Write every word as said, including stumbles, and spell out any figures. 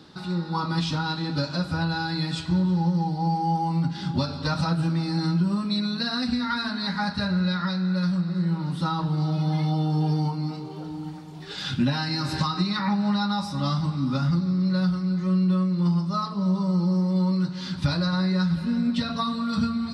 ومشارب أفلا يشكرون واتخذوا من دون الله آلهة لعلهم ينصرون لا يستطيعون نصرهم وهم لهم جند مهضرون فلا يحزنك قولهم